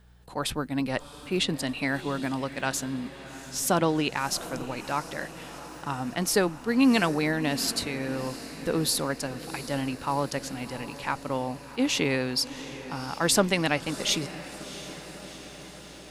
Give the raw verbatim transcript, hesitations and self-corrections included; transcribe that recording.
Of course, we're going to get patients in here who are going to look at us and subtly ask for the white doctor. Um, and so bringing an awareness to those sorts of identity politics and identity capital issues uh, are something that I think that she's